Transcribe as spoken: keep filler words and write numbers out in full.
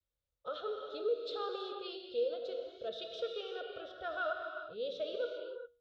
अहं किम् इच्छामि इति केनचित् प्रशिक्षकेन पृष्टः एषैव।